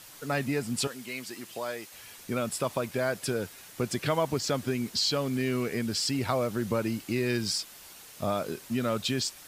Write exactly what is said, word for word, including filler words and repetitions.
ideas in certain games that you play, you know, and stuff like that. To but to come up with something so new and to see how everybody is, uh, you know, just